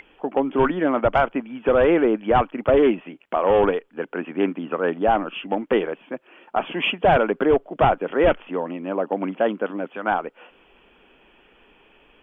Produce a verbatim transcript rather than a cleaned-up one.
controllino da parte di Israele e di altri paesi, parole del presidente israeliano Shimon Peres, a suscitare le preoccupate reazioni nella comunità internazionale.